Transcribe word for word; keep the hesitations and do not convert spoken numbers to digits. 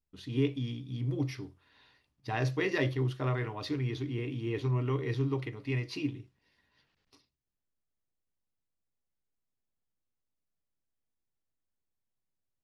sí, y, y mucho. Ya después ya hay que buscar la renovación y eso, y, y eso no es lo, eso es lo que no tiene Chile.